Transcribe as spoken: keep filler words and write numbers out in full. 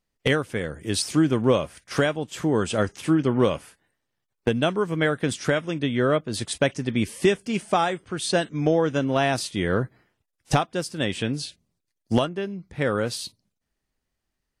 Airfare is through the roof. Travel tours are through the roof. The number of Americans traveling to Europe is expected to be fifty-five percent more than last year. Top destinations, London, Paris,